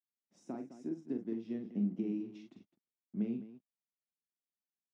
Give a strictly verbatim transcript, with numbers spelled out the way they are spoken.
Sykes's division engaged me.